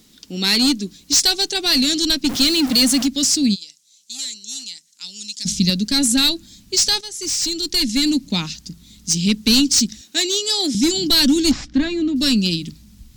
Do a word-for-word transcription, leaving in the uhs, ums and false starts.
O marido estava trabalhando na pequena empresa que possuía e Aninha, a única filha do casal, estava assistindo T V no quarto. De repente, Aninha ouviu um barulho estranho no banheiro.